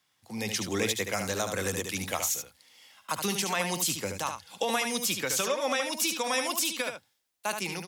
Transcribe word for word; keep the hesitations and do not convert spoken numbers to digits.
cum ne ciugulește candelabrele de prin casă. Atunci o maimuțică, da, o maimuțică, să luăm o maimuțică, o maimuțică! Tati, nu